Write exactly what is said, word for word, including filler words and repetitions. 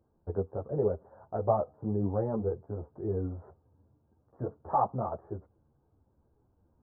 Good stuff. Anyway, I bought some new RAM that just is just top notch. It's